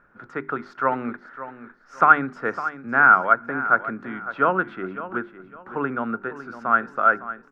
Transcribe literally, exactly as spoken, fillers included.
particularly strong scientist now. I think I can do geology with pulling on the bits of science that I